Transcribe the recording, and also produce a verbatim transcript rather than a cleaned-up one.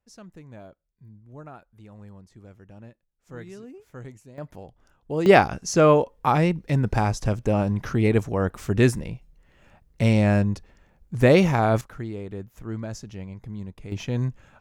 Something that we're not the only ones who've ever done it. For ex- really? For example, well, yeah. So I, in the past, have done creative work for Disney, and they have created through messaging and communication